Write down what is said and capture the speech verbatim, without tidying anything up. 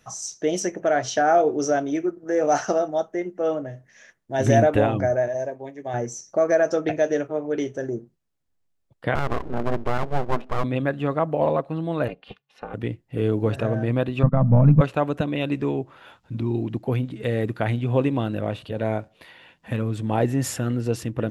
pensa que para achar os amigos levava mó tempão, né? Mas era bom, Então, cara, era bom demais. Qual que era a tua brincadeira favorita ali? cara, o Urbano, eu gostava mesmo era de jogar bola lá com os moleques, sabe? Eu gostava Aham. mesmo era de jogar bola e gostava também ali do, do, do, corrinho de- eh, do carrinho de rolimã, né? Eu acho que era, eram os mais insanos, assim, pra